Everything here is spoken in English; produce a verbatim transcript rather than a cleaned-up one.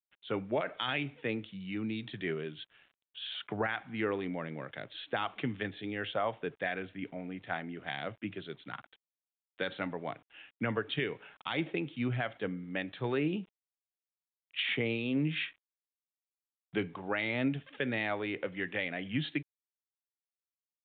So what I think you need to do is scrap the early morning workouts. Stop convincing yourself that that is the only time you have, because it's not. That's number one. Number two, I think you have to mentally change the grand finale of your day. And I used to